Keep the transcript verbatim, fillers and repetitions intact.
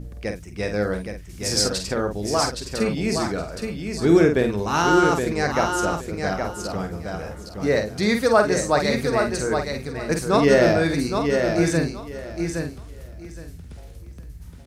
get it together and get it together. This is such terrible luck. Two years ago, two years we would have been laughing our guts up about what's going on about it. Yeah. Do you feel like this is like Anchorman two? It's not that the movie isn't isn't.